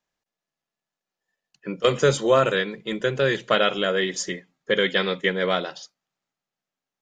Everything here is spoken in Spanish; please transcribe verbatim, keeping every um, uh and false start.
Entonces Warren intenta dispararle a Daisy, pero ya no tiene balas.